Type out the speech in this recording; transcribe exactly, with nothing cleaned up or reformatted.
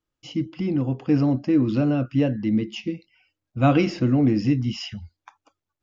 Les disciplines représentées aux Olympiades des métiers varient selon les éditions.